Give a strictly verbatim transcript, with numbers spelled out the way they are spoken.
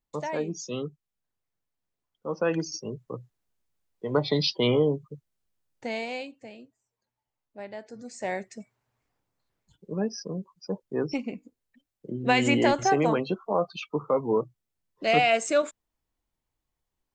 Está Consegue aí. sim, consegue sim, pô. Tem bastante tempo. Tem, tem. Vai dar tudo certo. Vai sim, com certeza. Mas E então tá você me bom. mande fotos, por favor. É, se eu